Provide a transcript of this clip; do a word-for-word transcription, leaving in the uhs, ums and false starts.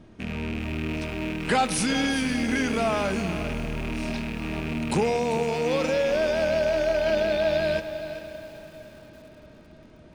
gadzirirai gore